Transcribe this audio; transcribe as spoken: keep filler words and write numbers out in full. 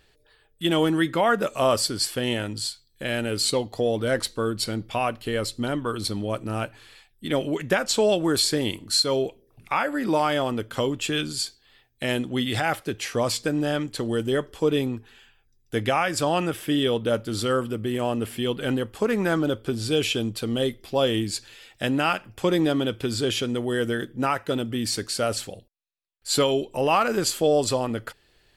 You know, in regard to us as fans and as so-called experts and podcast members and whatnot, you know, that's all we're seeing. So I rely on the coaches, and we have to trust in them to where they're putting the guys on the field that deserve to be on the field, and they're putting them in a position to make plays and not putting them in a position to where they're not going to be successful. So a lot of this falls on the